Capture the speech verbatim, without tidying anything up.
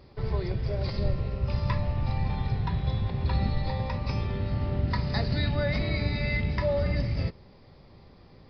For your presence. As we wait.